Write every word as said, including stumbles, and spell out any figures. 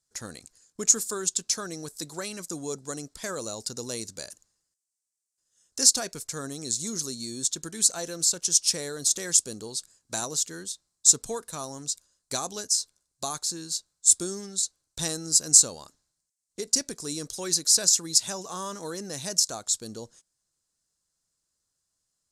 turning, which refers to turning with the grain of the wood running parallel to the lathe bed. This type of turning is usually used to produce items such as chair and stair spindles, balusters, support columns, goblets, boxes, spoons, pens, and so on. It typically employs accessories held on or in the headstock spindle